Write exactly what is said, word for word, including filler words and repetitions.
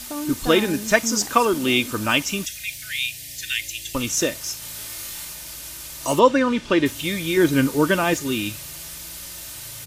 who played in the Texas Colored League from nineteen twenty-three to nineteen twenty-six. Although they only played a few years in an organized league,